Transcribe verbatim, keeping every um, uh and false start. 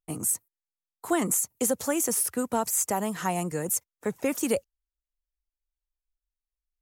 Quince is a place to scoop up stunning high-end goods for fifty to